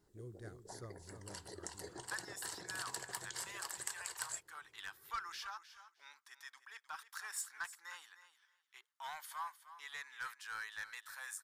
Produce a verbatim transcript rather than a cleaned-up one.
No doubt some will love our hero. Agnès Skinner, la mère du directeur d'école et la folle au chat ont été doublées par Tress MacNeille. Et enfin, Hélène Lovejoy, la maîtresse